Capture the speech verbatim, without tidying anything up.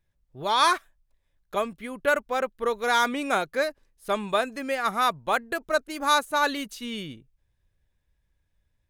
वाह! कंप्यूटर पर प्रोग्रामिंगक सम्बन्धमे अहाँ बड्ड प्रतिभाशाली छी।